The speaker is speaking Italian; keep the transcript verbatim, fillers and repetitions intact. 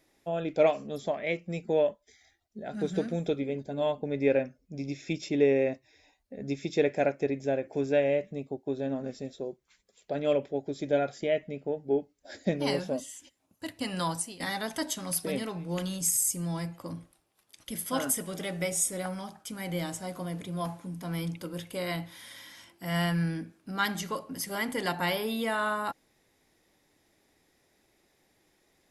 però non so, etnico a questo Mhm. punto diventa, no, come dire, di difficile, eh, difficile caratterizzare cos'è etnico, cos'è no, nel senso, spagnolo può considerarsi etnico? Boh, non lo Eh, so. s- perché no? Sì, eh, in realtà c'è uno Sì. spagnolo buonissimo, ecco, che Ah, forse potrebbe essere un'ottima idea, sai, come primo appuntamento, perché ehm, mangi co- sicuramente la paella